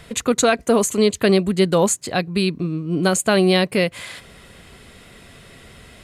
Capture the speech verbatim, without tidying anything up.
Čo ak toho slniečka nebude dosť, ak by nastali nejaké